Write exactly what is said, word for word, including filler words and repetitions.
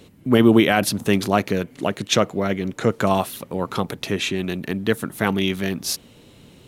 maybe we add some things like a like a chuck wagon cook-off or competition and, and different family events